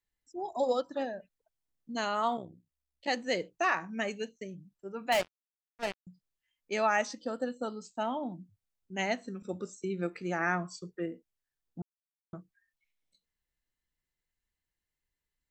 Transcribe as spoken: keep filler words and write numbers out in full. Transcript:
Outra, não. Quer dizer, tá, mas assim, tudo bem. Eu acho que outra solução, né, se não for possível criar um super